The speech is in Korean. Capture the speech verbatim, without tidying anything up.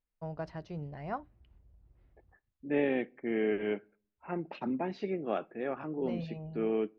경우가 자주 있나요? 네. 그 한 반반씩인 것 같아요. 한국 네. 음식도